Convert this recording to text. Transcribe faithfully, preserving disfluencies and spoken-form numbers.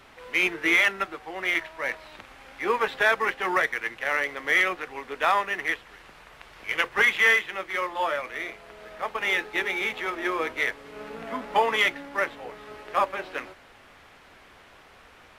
means the end of the Phony Express. You've established a record in carrying the mails that will go down in history. In appreciation of your loyalty, the company is giving each of you a gift. Two Phony Express horses, toughest and